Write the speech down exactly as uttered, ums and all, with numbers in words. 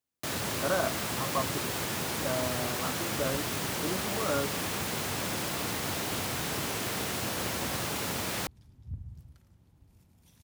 Karena apapun kita lakukan ini semua